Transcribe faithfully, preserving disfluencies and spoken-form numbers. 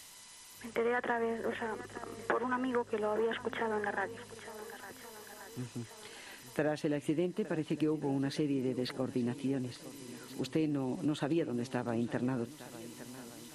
Me enteré a través, o sea, por un amigo que lo había escuchado en la radio. Uh-huh. Tras el accidente parece que hubo una serie de descoordinaciones. Usted no, no sabía dónde estaba internado.